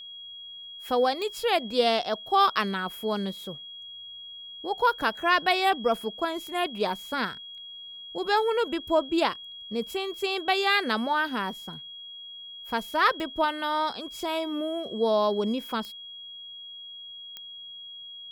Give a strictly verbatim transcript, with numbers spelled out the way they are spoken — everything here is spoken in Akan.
Fa w'ani kyerɛ deɛ ɛkɔ anafoɔ no so. Wokɔ kakra bɛyɛ borɔfo kwansini aduasa a, wobɛhunu bepɔ bi a ne tenten bɛyɛ anammɔn ahasa. Fa saa bepɔ no nkyɛn mu wɔ wo nifa so.